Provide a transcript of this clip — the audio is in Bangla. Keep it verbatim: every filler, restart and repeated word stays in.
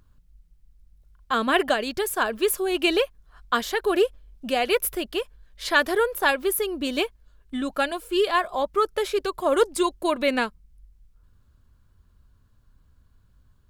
আমার গাড়িটা সার্ভিস হয়ে গেলে আশা করি গ্যারেজ থেকে সাধারণ সার্ভিসিং বিলে লুকানো ফি আর অপ্রত্যাশিত খরচ যোগ করবে না।